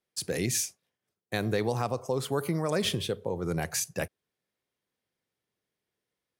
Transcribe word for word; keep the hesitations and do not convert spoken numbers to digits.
space, and they will have a close working relationship over the next decade.